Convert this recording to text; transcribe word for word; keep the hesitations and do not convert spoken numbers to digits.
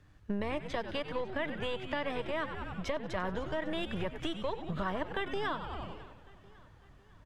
मैं चकित होकर देखता रह गया जब जादूगर ने एक व्यक्ति को गायब कर दिया।